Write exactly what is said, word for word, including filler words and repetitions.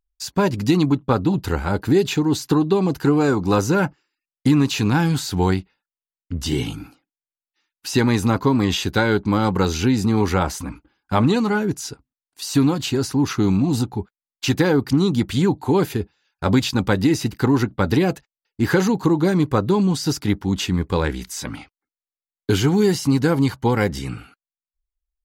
спать где-нибудь под утро, а к вечеру с трудом открываю глаза и начинаю свой день. Все мои знакомые считают мой образ жизни ужасным, а мне нравится. Всю ночь я слушаю музыку, читаю книги, пью кофе, обычно по десять кружек подряд, и хожу кругами по дому со скрипучими половицами. Живу я с недавних пор один.